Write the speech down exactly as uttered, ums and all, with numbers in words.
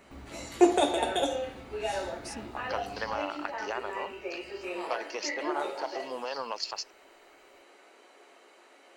que vindrem a, a Tiana, no? Perquè estem anant cap a un moment on els fast